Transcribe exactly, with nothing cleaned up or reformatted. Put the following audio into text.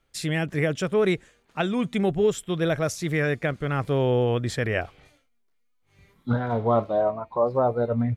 altri calciatori all'ultimo posto della classifica del campionato di Serie A. Eh, guarda, è una cosa veramente